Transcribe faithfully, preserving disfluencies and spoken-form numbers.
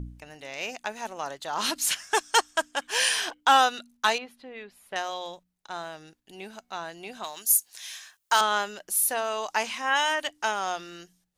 in the day, I've had a lot of jobs. um, I used to sell um, new uh, new homes. Um, so I had um,